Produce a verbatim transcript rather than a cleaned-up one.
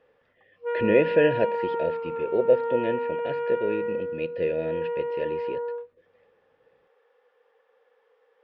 Knöfel hat sich auf die Beobachtungen von Asteroiden und Meteoren spezialisiert.